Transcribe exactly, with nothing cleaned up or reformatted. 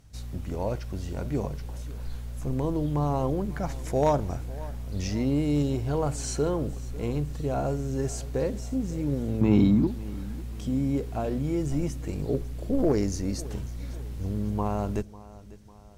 bióticos e abióticos, formando uma única forma de relação entre as espécies e um meio que ali existem ou coexistem numa determinada